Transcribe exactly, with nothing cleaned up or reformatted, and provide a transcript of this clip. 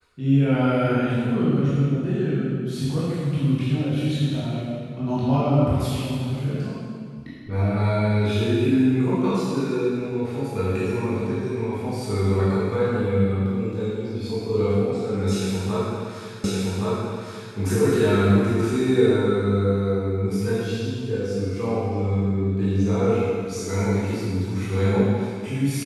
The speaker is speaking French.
Et, euh, et du coup, euh, bah, je me demandais, euh, c'est quoi ton, ton opinion là-dessus? Est-ce que tu as un endroit euh, particulièrement préféré, toi? Bah, j'ai été une grande partie de, de mon enfance, bah, quasiment la totalité de mon enfance, euh, dans la campagne euh, un peu montagneuse du centre de la France, là, le Massif central. Massif central. Donc c'est vrai qu'il y a un côté très euh, nostalgique à ce genre de, de paysage. C'est vraiment quelque chose qui me touche vraiment. Plus